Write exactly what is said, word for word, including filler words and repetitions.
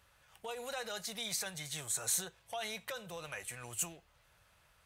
为乌代德基地升级基础设施，欢迎更多的美军入驻。